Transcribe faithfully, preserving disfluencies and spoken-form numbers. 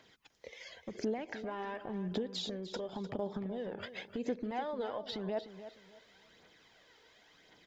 It lek waard ûntdutsen troch in programmeur dy't it meldde op syn website.